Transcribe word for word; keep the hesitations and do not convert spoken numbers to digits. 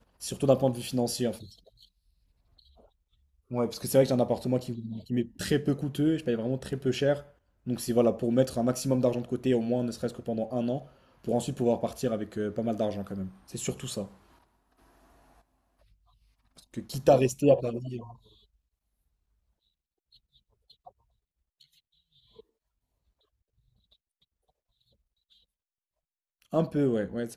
Surtout d'un point de vue financier, en fait. Ouais, parce que c'est vrai qu'un appartement qui, qui m'est très peu coûteux, je paye vraiment très peu cher. Donc c'est voilà, pour mettre un maximum d'argent de côté, au moins ne serait-ce que pendant un an, pour ensuite pouvoir partir avec euh, pas mal d'argent quand même. C'est surtout ça. Parce que quitte à rester à Paris. euh, Un peu, ouais. Ouais,